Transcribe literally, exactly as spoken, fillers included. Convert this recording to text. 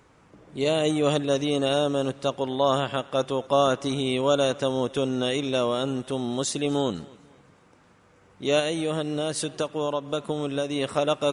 يا أيها الذين آمنوا اتقوا الله حق تقاته ولا تموتن إلا وأنتم مسلمون. يا أيها الناس اتقوا ربكم الذي خلقكم